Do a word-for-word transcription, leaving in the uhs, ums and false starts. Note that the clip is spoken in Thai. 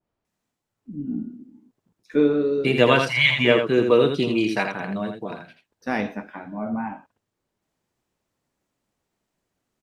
คือจริงแต่ว่าเสียอย่างเดียวคือ Burger King มีสาขาน้อยกว่าใช่สาขาน้อยมาก